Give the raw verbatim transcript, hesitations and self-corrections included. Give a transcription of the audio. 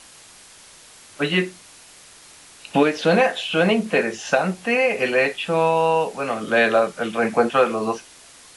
Oye, pues suena, suena interesante el hecho, bueno, la- la- el reencuentro de los dos.